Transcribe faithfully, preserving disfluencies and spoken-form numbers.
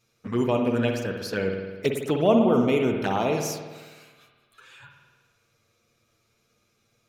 Move on to the next episode. It's the one where Mater dies.